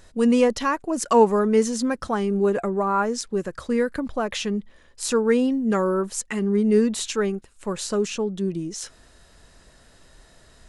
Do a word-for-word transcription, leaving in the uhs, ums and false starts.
When the attack was over, Missus McLean would arise with a clear complexion, serene nerves, and renewed strength for social duties.